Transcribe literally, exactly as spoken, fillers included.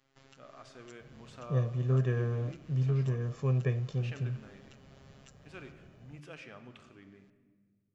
Yeah, below the below the phone banking thing.